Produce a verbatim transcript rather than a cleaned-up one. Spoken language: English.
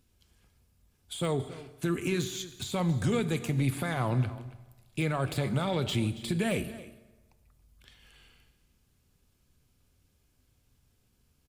So there is some good that can be found in our technology today.